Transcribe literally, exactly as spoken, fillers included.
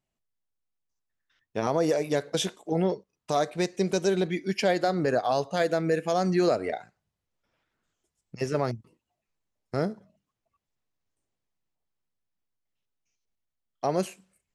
Ya ama ya- yaklaşık onu takip ettiğim kadarıyla bir üç aydan beri, altı aydan beri falan diyorlar ya. Ne zaman? Ha? Ama